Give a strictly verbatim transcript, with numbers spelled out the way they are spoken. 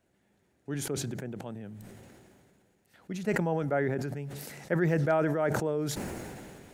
We're just supposed to depend upon him. Would you take a moment and bow your heads with me? Every head bowed, every eye closed.